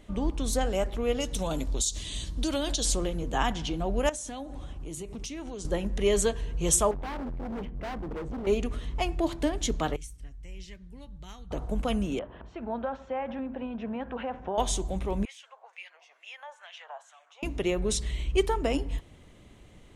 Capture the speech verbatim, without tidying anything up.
Dutos eletroeletrônicos. Durante a solenidade de inauguração, executivos da empresa ressaltaram que o mercado brasileiro é importante para a estratégia global da companhia. Segundo a sede, o empreendimento reforça o compromisso do governo de Minas na geração de empregos e também